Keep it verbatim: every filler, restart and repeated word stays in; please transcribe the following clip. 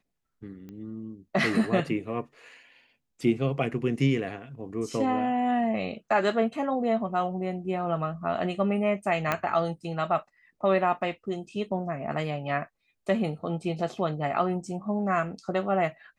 อืมแต่อย่างว่าจีนเขาก็จีนเขาก็ไปทุกพื้นที่แหละฮะผมดูทรใช่งแล้วแต่อาจจะเป็นแค่โรงเรียนของเราโรงเรียนเดียวละมั้งคะอันนี้ก็ไม่แน่ใจนะแต่เอาจริงๆแล้วแบบพอเวลาไปพื้นที่ตรงไหนอะไรอย่างเงี้ยจะเห็นคนจีนซะส่วนใหญ่เอาจริงๆห้องน้ำเขาเรียกว่าอะไร